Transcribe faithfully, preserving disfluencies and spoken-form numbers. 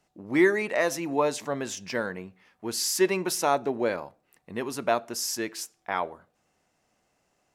wearied as he was from his journey, was sitting beside the well, and it was about the sixth hour.